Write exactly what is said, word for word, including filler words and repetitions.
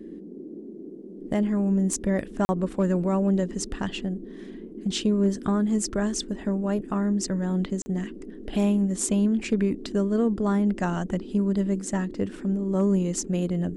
Then her woman's spirit fell before the whirlwind of his passion, and she was on his breast with her white arms around his neck, paying the same tribute to the little blind god that he would have exacted from the lowliest maiden of